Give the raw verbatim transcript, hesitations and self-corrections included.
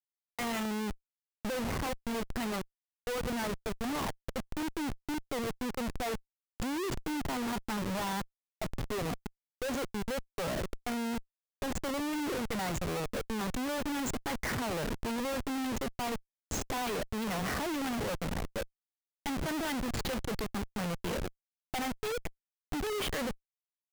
and they help me kind of organize the map. It's something simple that you can say, do you think I have my wrap appealing? Does it look good? And, and so then you organize it a little bit. You know, do you organize it by color? Do you organize it by style? You know, how you want to organize it. And sometimes it's just a different point of view. And I think, I'm pretty sure that